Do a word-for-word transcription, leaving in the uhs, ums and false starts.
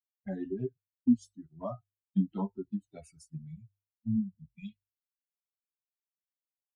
Caleb, fils du roi, une tentative d'assassinat, fut guidé.